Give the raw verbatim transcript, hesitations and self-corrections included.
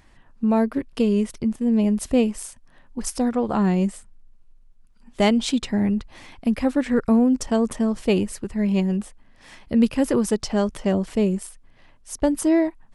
Margaret gazed into the man's face with startled eyes. Then she turned and covered her own telltale face with her hands, and because it was a telltale face, Spencer